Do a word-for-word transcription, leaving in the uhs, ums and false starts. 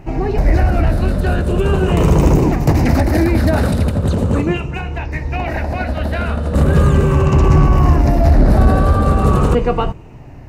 ¡Pelado la concha de tu madre! ¡Déjate vista! ¡Primera planta, sensor, refuerzo ya! ¡De capa!